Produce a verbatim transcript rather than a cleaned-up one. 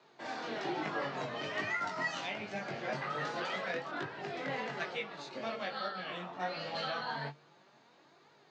I ain't exactly dressed for this. It's okay. I came, just came out of my apartment. I didn't plan on going down.